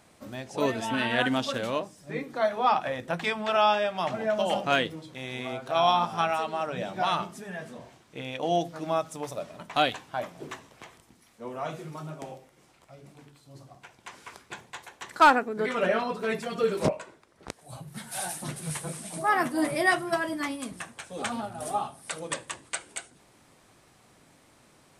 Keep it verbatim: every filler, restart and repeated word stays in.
そうですね、やりましたよ。前回は、えー、竹村山本、はい、えー、川原丸山、えー、大熊坪坂かな。はい。はい。俺空いてる真ん中を。はい、坪坂。川原君どっち？竹村山本から一番遠いところ。川原君選ぶあれないねん。そうです。川原はここで。